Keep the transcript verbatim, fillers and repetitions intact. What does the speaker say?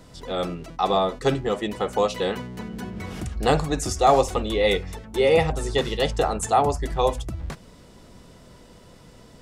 Ähm, aber könnte ich mir auf jeden Fall vorstellen. Und dann kommen wir zu Star Wars von E A. E A hatte sich ja die Rechte an Star Wars gekauft.